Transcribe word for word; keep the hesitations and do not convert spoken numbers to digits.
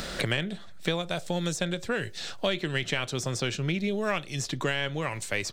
Commend, fill out that form and send it through. Or you can reach out to us on social media. We're on Instagram, we're on Facebook.